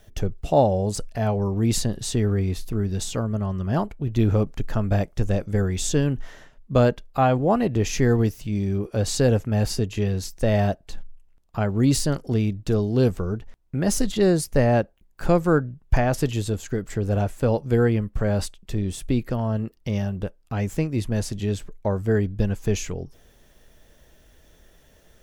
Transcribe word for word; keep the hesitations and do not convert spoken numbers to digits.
to pause our recent series through the Sermon on the Mount. We do hope to come back to that very soon, but I wanted to share with you a set of messages that I recently delivered, messages that covered passages of Scripture that I felt very impressed to speak on, and I think these messages are very beneficial.